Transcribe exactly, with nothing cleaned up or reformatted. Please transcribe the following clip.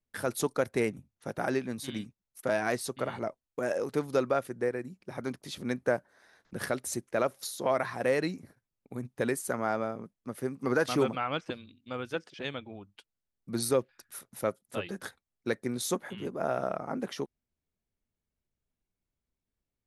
دخلت سكر تاني فتعلي امم. الانسولين، فعايز سكر امم. احلى، و- وتفضل بقى في الدايره دي لحد ما تكتشف ان انت دخلت ستة آلاف سعر حراري وانت لسه ما ما, ما فهمت، ما بداتش ما ب... ما يومك. عملت ما بذلتش اي مجهود. بالظبط. ف... ف- طيب. فبتدخل، لكن الصبح مم. بيبقى عندك شغل.